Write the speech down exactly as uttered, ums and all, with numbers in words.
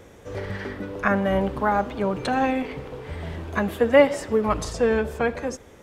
And then grab your dough. And for this, we want to focus